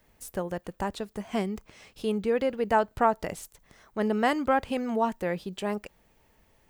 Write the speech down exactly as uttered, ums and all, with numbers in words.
Still at the touch of the hand, he endured it without protest. When the man brought him water, he drank